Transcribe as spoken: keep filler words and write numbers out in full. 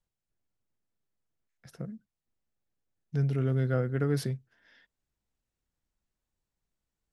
Está bien. Dentro de lo que cabe, creo que sí.